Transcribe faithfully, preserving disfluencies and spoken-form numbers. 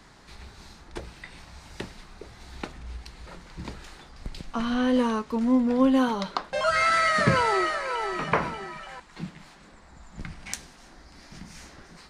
¡Hala! ¡Cómo mola!